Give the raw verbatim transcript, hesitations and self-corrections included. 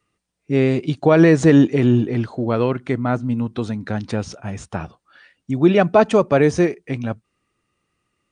Eh, ¿y cuál es el, el, el jugador que más minutos en canchas ha estado? Y William Pacho aparece en la